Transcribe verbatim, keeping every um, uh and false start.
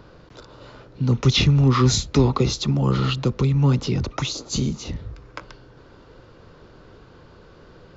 но почему жестокость можешь да поймать и отпустить